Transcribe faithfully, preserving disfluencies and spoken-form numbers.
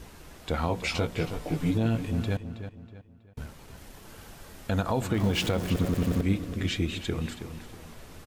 der Hauptstadt der Bukowina in der eine aufregende Stadt mit einer bewegten Geschichte und